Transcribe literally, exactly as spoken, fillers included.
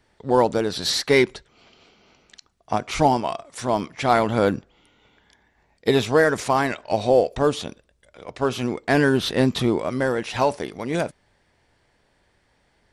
world that has escaped uh, trauma from childhood, it is rare to find a whole person, a person who enters into a marriage healthy. When you have